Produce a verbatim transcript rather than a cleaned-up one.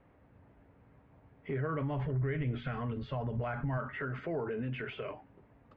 He heard a muffled grating sound and saw the black mark jerk forward an inch or so.